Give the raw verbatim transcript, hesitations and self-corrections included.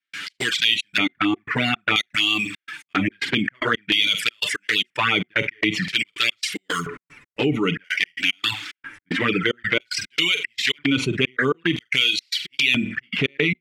sports nation dot com, Cron dot com. Um, he's been covering the N F L for nearly five decades. He's been with us for over a decade now. He's one of the very best to do it. He's joining us a day early because he and P K